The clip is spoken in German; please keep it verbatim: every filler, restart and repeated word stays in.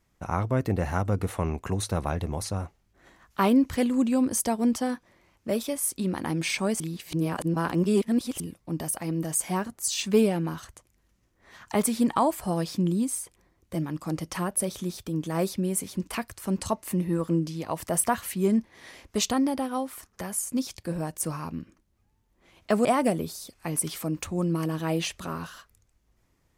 Arbeit in der Herberge von Kloster Valdemossa? Ein Präludium ist darunter, welches ihm an einem Scheußlief und das einem das Herz schwer macht. Als ich ihn aufhorchen ließ, denn man konnte tatsächlich den gleichmäßigen Takt von Tropfen hören, die auf das Dach fielen, bestand er darauf, das nicht gehört zu haben. Er wurde ärgerlich, als ich von Tonmalerei sprach.